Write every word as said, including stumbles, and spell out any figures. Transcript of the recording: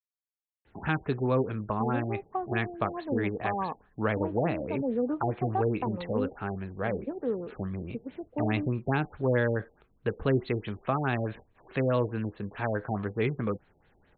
don't have to go out and buy an Xbox Series X right away. I can wait until the time is right for me. And I think that's where the PlayStation five fails in this entire conversation about